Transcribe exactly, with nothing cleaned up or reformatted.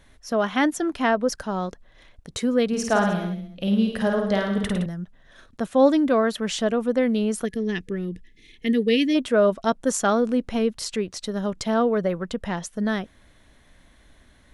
So a hansom cab was called. The two ladies got in, Amy cuddled down between them. The folding doors were shut over their knees like a lap-robe, and away they drove up the solidly paved streets to the hotel where they were to pass the night.